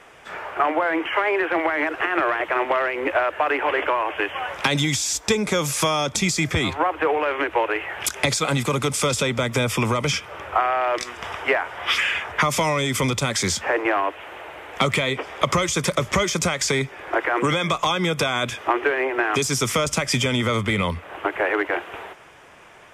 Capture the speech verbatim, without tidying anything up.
I'm wearing trainers, I'm wearing an anorak, and I'm wearing uh, Buddy Holly glasses. And you stink of uh, T C P? I've rubbed it all over my body. Excellent. And you've got a good first aid bag there full of rubbish? Um, yeah. How far are you from the taxis? Ten yards. OK. Approach the, approach the taxi. OK. I'm Remember, I'm your dad. I'm doing it now. This is the first taxi journey you've ever been on. OK, here we go.